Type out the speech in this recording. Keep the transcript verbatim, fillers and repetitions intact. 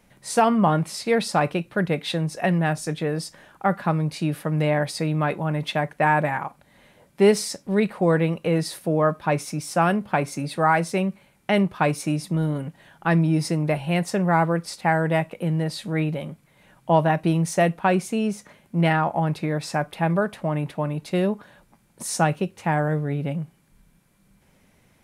Some months, your psychic predictions and messages are coming to you from there, so you might want to check that out. This recording is for Pisces Sun, Pisces Rising, and Pisces Moon. I'm using the Hanson Roberts Tarot deck in this reading. All that being said, Pisces, now onto your September twenty twenty-two Psychic Tarot reading.